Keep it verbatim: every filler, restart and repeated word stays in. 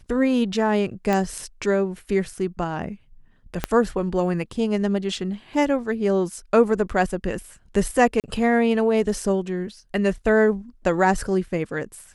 Three giant gusts drove fiercely by, the first one blowing the king and the magician head over heels over the precipice, the second carrying away the soldiers, and the third the rascally favorites.